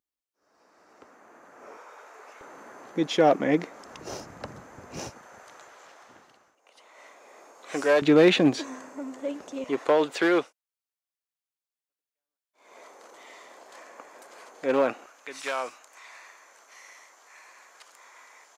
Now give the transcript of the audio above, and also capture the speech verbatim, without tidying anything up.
Good shot, Meg. Congratulations. Thank you. You pulled through. Good one. Good job.